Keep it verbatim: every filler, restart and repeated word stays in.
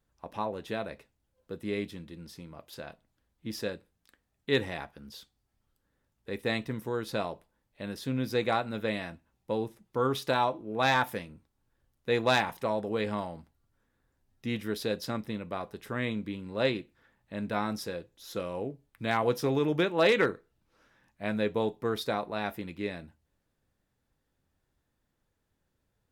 apologetic, but the agent didn't seem upset. He said, "It happens." They thanked him for his help, and as soon as they got in the van, both burst out laughing. They laughed all the way home. Deidre said something about the train being late, and Don said, "So, now it's a little bit later." And they both burst out laughing again.